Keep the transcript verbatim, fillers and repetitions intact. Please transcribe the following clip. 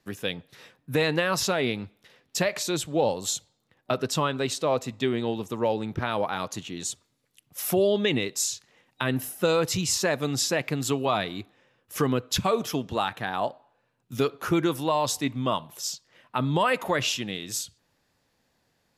everything. They're now saying Texas was, at the time they started doing all of the rolling power outages, four minutes and thirty-seven seconds away from a total blackout that could have lasted months. And my question is,